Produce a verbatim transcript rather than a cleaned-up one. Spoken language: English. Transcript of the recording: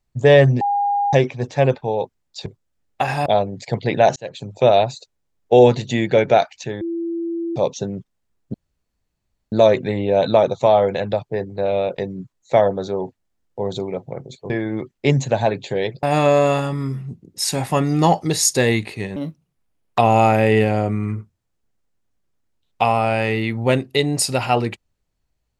then take the teleport to Uh, and complete that section first, or did you go back to tops and light the uh, light the fire and end up in uh, in Farum Azula or Azula, whatever it's called, to into the Haligtree? um, so if I'm not mistaken, Mm. I um I went into the Halig